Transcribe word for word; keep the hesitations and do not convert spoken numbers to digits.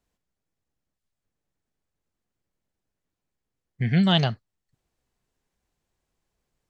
Hı hı, aynen.